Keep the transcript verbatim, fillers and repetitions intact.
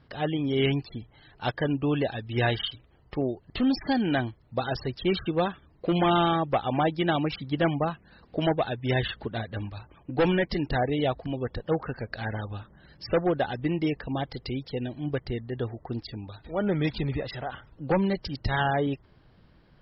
alƙalin ya yanke akan dole a biya shi. To tun sannan ba a sake shi ba, kuma ba a ma gina mashi gidan ba, kuma ba a biya shi kuɗaɗen ba. Gwamnatin tarayya kuma ba ta ɗaukaka ƙara ba, saboda abin da ya kamata ta yi kenan in ba ta yarda da hukuncin ba. Wannan me yake nufi a shari'a? Gwamnati ta yi